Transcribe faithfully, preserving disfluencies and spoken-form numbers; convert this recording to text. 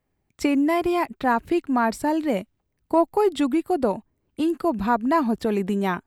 ᱪᱮᱱᱱᱟᱭ ᱨᱮᱭᱟᱜ ᱴᱨᱟᱯᱷᱤᱠ ᱢᱟᱨᱥᱟᱞ ᱨᱮ ᱠᱚᱠᱚᱭ ᱡᱩᱜᱤ ᱠᱚᱫᱚ ᱤᱧ ᱠᱚ ᱵᱷᱟᱵᱽᱱᱟ ᱦᱚᱪᱚ ᱞᱤᱫᱤᱧᱟ ᱾